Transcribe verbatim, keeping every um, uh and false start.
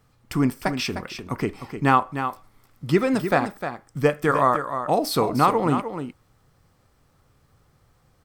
to infection, to infection rate. Okay. okay. Now, now, given the, given fact, the fact that there, that are, there are also, also not only, not only